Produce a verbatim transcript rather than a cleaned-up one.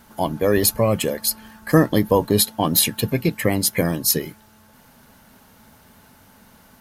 on various projects, currently focused on certificate transparency.